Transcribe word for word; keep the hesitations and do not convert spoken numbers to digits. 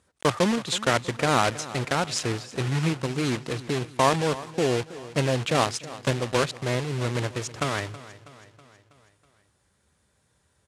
For Homer described the gods and goddesses in whom he believed as being far more cruel and unjust than the worst men and women of his time.